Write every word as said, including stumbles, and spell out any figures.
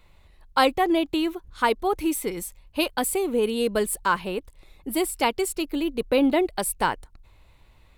Alternative hypothesis हे असे variables आहेत जे स्टॅटिस्टिकली डिपेंडंट असतात.